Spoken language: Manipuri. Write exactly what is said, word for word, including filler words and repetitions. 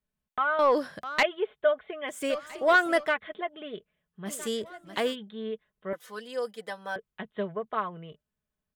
ꯋꯥꯎ! ꯑꯩꯒꯤ ꯁ꯭ꯇꯣꯛꯁꯤꯡ ꯑꯁꯤ ꯋꯥꯡꯅ ꯀꯥꯈꯠꯂꯛꯂꯤ! ꯃꯁꯤ ꯑꯩꯒꯤ ꯄꯣꯔꯠꯐꯣꯂꯤꯑꯣꯒꯤꯗꯃꯛ ꯑꯆꯧꯕ ꯄꯥꯎꯅꯤ꯫